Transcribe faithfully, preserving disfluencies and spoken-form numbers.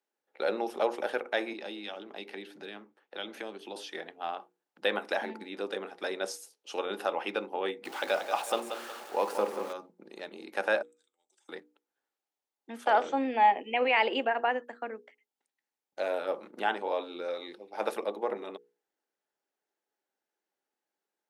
لانه في الاول وفي الاخر اي اي علم اي كارير في الدنيا العلم فيه ما بيخلصش يعني، ما دايما هتلاقي حاجات جديده، ودايما هتلاقي ناس شغلانتها الوحيده ان هو يجيب حاجه احسن واكثر يعني كفاءه. انت اصلا ناوي على ايه بقى بعد التخرج؟ آه يعني هو الهدف الاكبر ان انا